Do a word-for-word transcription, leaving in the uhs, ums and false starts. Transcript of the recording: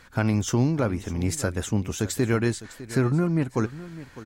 Han In-sung, la viceministra de Asuntos Exteriores, se reunió el miércoles